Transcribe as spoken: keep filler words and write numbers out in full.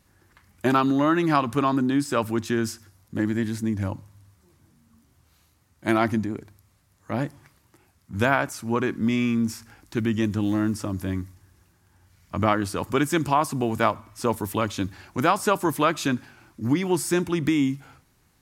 And I'm learning how to put on the new self, which is maybe they just need help. And I can do it, right? That's what it means to begin to learn something about yourself. But it's impossible without self-reflection. Without self-reflection, we will simply be